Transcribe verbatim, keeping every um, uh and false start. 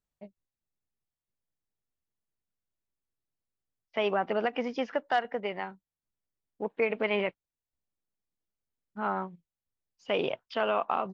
सही बात है, मतलब किसी चीज का तर्क देना, वो पेड़ पे नहीं रख। हाँ। सही है, चलो अब